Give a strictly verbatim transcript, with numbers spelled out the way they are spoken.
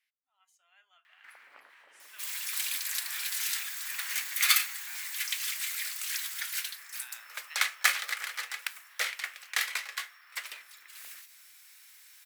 Awesome. I love that. So